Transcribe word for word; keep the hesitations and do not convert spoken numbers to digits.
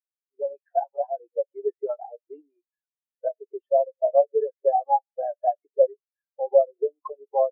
یک خبر حرکتی بسیار عظیمی سطح کشور رو فرا گرفته. اما باید تاکید داریم مبارزه می‌کنیم با